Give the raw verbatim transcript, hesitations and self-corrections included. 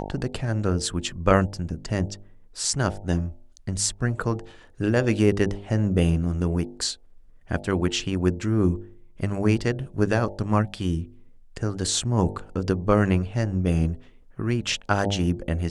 to the candles which burnt in the tent, snuffed them, and sprinkled levigated henbane on the wicks, after which he withdrew and waited without the marquee till the smoke of the burning henbane reached Ajib and his